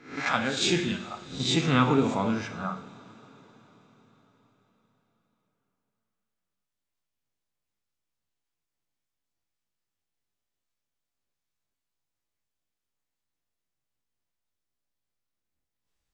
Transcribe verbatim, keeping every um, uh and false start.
啊，这是七十年了，你七十年后这个房子是什么样的？